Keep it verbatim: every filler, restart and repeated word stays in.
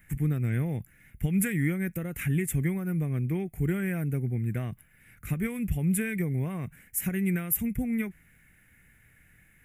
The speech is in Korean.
구분하나요? 범죄 유형에 따라 달리 적용하는 방안도 고려해야 한다고 봅니다. 가벼운 범죄의 경우와 살인이나 성폭력